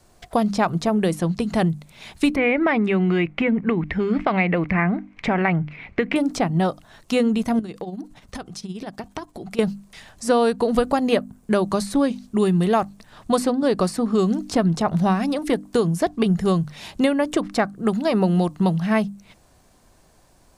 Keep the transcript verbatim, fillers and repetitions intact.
quan trọng trong đời sống tinh thần. Vì thế mà nhiều người kiêng đủ thứ vào ngày đầu tháng cho lành, từ kiêng trả nợ, kiêng đi thăm người ốm, thậm chí là cắt tóc cũng kiêng. Rồi cũng với quan niệm đầu có xuôi, đuôi mới lọt, một số người có xu hướng trầm trọng hóa những việc tưởng rất bình thường nếu nó trục trặc đúng ngày mồng một, mồng hai.